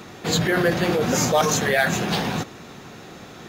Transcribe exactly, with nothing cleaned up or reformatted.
Experimenting with the flux reaction.